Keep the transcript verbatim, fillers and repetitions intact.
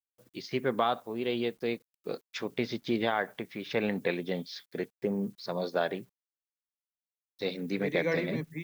इसी पे बात हो ही रही है तो एक छोटी सी चीज है, आर्टिफिशियल इंटेलिजेंस, कृत्रिम समझदारी, जो हिंदी में मेरी कहते गाड़ी हैं। में भी